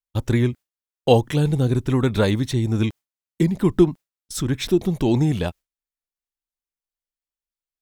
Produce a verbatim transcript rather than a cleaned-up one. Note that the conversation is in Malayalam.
രാത്രിയിൽ ഓക്ക്ലാൻഡ് നഗരത്തിലൂടെ ഡ്രൈവ് ചെയ്യുന്നതിൽ എനിക്കൊട്ടും സുരക്ഷിതത്വം തോന്നിയില്ല.